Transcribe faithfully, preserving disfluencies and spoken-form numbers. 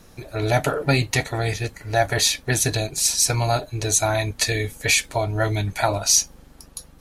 An elaborately decorated, lavish residence similar in design to Fishbourne Roman Palace.